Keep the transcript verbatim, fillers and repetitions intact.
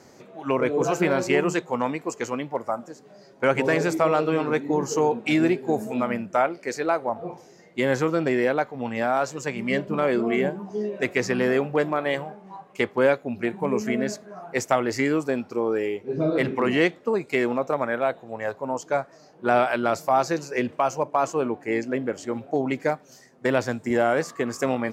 los recursos financieros, económicos, que son importantes, pero aquí también se está hablando de un recurso hídrico fundamental, que es el agua. Y en ese orden de ideas la comunidad hace un seguimiento, una veeduría de que se le dé un buen manejo que pueda cumplir con los fines establecidos dentro del proyecto y que de una u otra manera la comunidad conozca la, las fases, el paso a paso de lo que es la inversión pública de las entidades que en este momento